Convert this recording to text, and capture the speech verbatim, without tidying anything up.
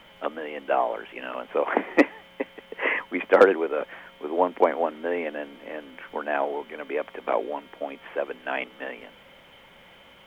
a million dollars, you know, and so we started with a with one point one million, and and we're now we're going to be up to about one point seven nine million.